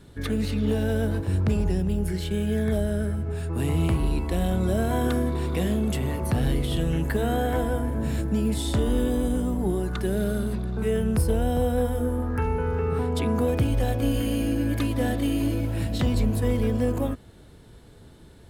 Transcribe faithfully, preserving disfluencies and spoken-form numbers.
成型了，你的名字鲜艳了，回忆淡了，感觉才深刻。你是我的原则。经过滴答滴滴答滴，时间淬炼的光。